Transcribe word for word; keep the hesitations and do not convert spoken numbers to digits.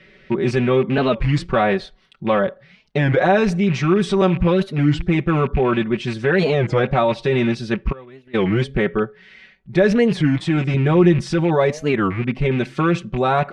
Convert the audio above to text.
is a Nobel Peace Prize laureate. And as the Jerusalem Post newspaper reported, which is very anti-Palestinian, this is a pro-Israel newspaper, Desmond Tutu, the noted civil rights leader who became the first black